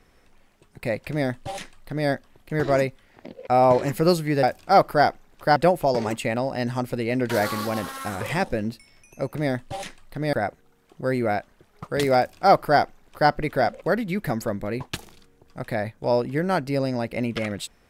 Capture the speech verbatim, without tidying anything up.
Okay, come here. Come here. Come here, buddy. Oh, and for those of you that... Oh, crap. Crap, don't follow my channel and hunt for the Ender Dragon when it uh, happened. Oh, come here. Come here, crap. Where are you at? Where are you at? Oh, crap. Crappity crap. Where did you come from, buddy? Okay, well, you're not dealing, like, any damage.